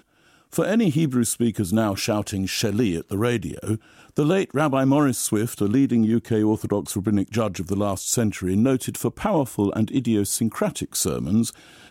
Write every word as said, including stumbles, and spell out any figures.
For any Hebrew speakers now shouting Sheli at the radio, the late Rabbi Maurice Swift, a leading U K Orthodox rabbinic judge of the last century, noted for powerful and idiosyncratic sermons